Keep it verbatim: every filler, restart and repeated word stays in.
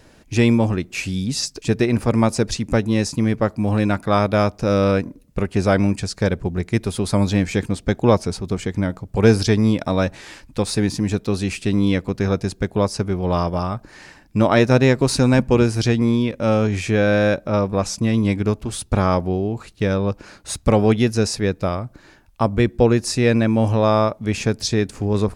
že ji mohli číst, že ty informace případně s nimi pak mohli nakládat proti zájmům České republiky. To jsou samozřejmě všechno spekulace, jsou to všechno jako podezření, ale to si myslím, že to zjištění jako tyhle ty spekulace vyvolává. No a je tady jako silné podezření, že vlastně někdo tu zprávu chtěl zprovodit ze světa, aby policie nemohla vyšetřit v uvozovkách